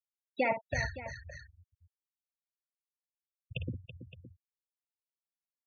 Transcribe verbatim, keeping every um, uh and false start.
quatre, quatre.